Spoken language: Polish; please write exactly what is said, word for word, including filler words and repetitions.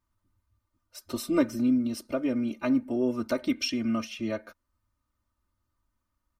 "Stosunek z nim nie sprawia mi ani połowy takiej przyjemności, jak..."